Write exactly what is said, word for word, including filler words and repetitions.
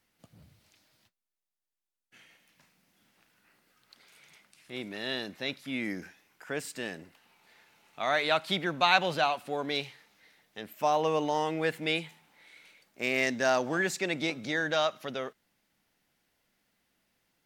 Amen. Thank you, Kristen. All right, y'all keep your Bibles out for me and follow along with me. And uh, we're just going to get geared up for the